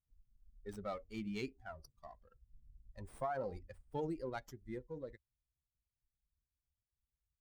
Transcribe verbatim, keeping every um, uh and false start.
is about eighty-eight pounds of copper. And finally, a fully electric vehicle like a